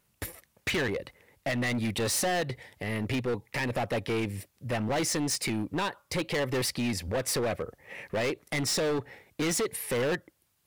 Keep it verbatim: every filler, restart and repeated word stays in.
period. And then you just said, and people kind of thought that gave them license to not take care of their skis whatsoever, right? And so is it fair